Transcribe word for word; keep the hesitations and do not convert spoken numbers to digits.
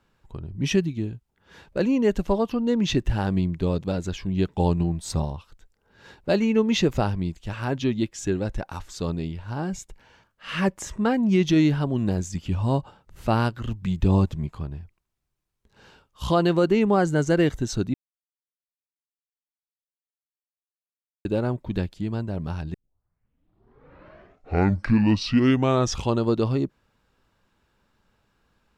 کنه. میشه دیگه. ولی این اتفاقات رو نمیشه تعمیم داد و ازشون یه قانون ساخت. ولی اینو میشه فهمید که هر جا یک ثروت افسانه‌ای هست حتما یه جایی همون نزدیکی ها فقر بیداد میکنه. خانواده ما از نظر اقتصادی، پدرم کودکی من در محله، همکلاسی‌های من از خانواده های